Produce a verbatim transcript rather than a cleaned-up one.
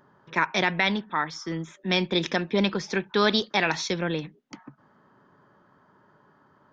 era Benny Parsons, mentre il campione costruttori era la Chevrolet.